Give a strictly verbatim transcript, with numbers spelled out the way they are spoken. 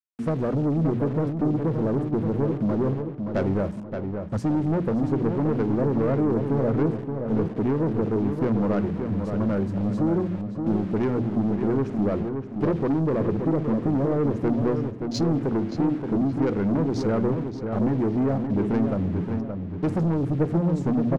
barrido y ofertas públicas a la vez que ofrecer mayor calidad. Asimismo, también se propone regular el horario de toda la red en los periodos de reducción horaria, en la semana de San Isidro y en el periodo, en el periodo estival, proponiendo la apertura continuada de los templos sin interrupción con un cierre no deseado a mediodía de treinta minutos. Estas modificaciones son